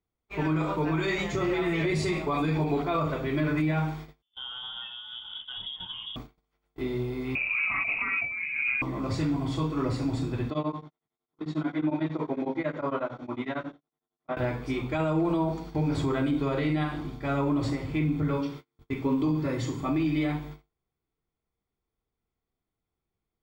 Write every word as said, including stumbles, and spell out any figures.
Como lo, como lo he dicho miles de veces cuando he convocado hasta el primer día, eh, no lo hacemos nosotros, lo hacemos entre todos. Por eso en aquel momento convoqué a toda la comunidad para que cada uno ponga su granito de arena y cada uno sea ejemplo de conducta de su familia.